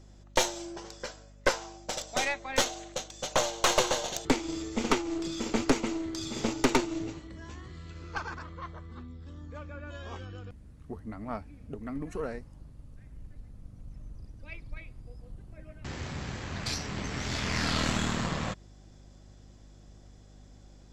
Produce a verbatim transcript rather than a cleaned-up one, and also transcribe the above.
পরে পরে ui nắng mà đúng nắng đúng chỗ đấy. Quay quay một sức quay luôn.